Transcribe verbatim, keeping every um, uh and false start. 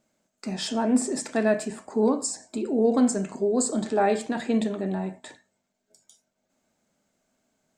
Der Schwanz ist relativ kurz, die Ohren sind groß und leicht nach hinten geneigt.